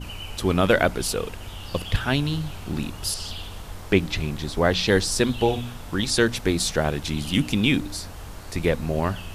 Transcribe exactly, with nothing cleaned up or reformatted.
to another episode of Tiny Leaps, Big Changes, where I share simple, research-based strategies you can use to get more